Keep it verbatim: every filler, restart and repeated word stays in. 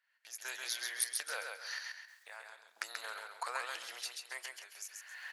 Biz de yüz bir yüz iki de yani bilmiyorum o kadar ilgimi çekmiyor ki biz.